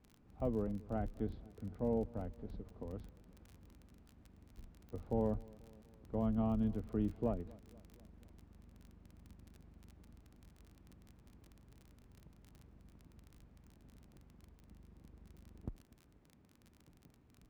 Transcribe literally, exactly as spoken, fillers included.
hovering practice, control practice, of course, before going on into free flight.